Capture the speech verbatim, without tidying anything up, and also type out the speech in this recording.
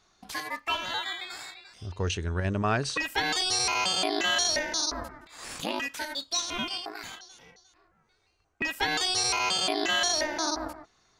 Of course, you can randomize.